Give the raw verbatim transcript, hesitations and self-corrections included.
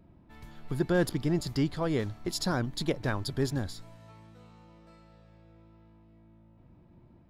With the birds beginning to decoy in, it's time to get down to business.